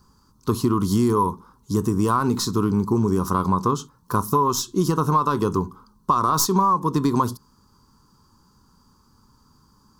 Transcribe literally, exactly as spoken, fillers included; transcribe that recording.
το χειρουργείο για τη διάνοιξη του ειρηνικού μου διαφράγματος, καθώς είχε τα θεματάκια του, παράσημα από την πυγμαχική.